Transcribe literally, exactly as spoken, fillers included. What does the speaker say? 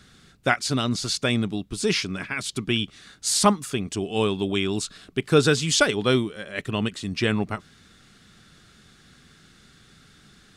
That's an unsustainable position. There has to be something to oil the wheels because, as you say, although economics in general...